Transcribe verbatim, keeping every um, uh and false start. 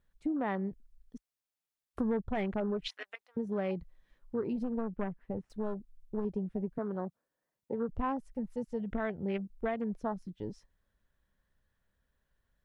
Two men, a plank on which the victim is laid, were eating their breakfast while waiting for the criminal. The repast consisted apparently of bread and sausages.